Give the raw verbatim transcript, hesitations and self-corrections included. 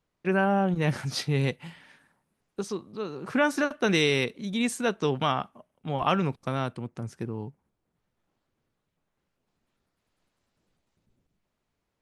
るなーみたいな感じで、そう、そうフランスだったんで、イギリスだと、まあ、もうあるのかなと思ったんですけど、